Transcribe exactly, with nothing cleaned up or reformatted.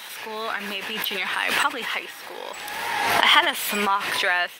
School, or maybe junior high, probably high school. I had a smock dress